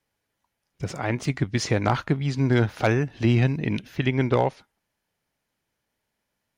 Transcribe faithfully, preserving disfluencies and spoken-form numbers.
Das einzige bisher nachgewiesene Fall Lehen in Villingendorf